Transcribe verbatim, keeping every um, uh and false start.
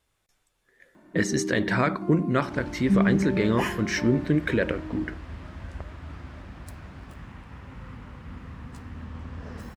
Es ist ein tag- und nachtaktiver Einzelgänger und schwimmt und klettert gut.